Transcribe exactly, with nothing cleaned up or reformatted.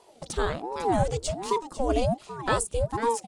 time. I know that you keep calling, asking for more